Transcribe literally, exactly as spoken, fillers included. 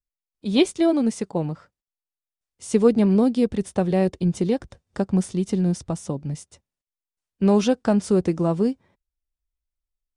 Есть ли он у насекомых? Сегодня многие представляют интеллект как мыслительную способность. Но уже к концу этой главы